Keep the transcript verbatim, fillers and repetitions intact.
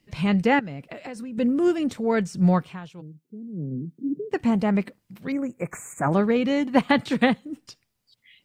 pandemic, as we've been moving towards more casual, do you think the pandemic really accelerated that trend?